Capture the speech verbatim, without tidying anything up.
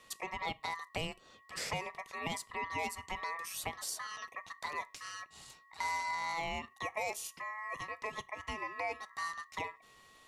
Quando não tem, puxando um pouquinho mais pro nós e também do salicílico que tem aqui. Ah, eu gosto, eu não tô recordando o nome dele, que é